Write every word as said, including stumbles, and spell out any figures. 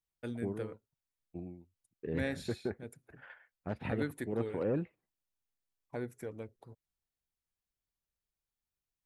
اسألني انت كورة. بقى. مم. ماشي هات الكورة. عايز حاجة في حبيبتي الكورة الكورة. سؤال. حبيبتي والله الكورة.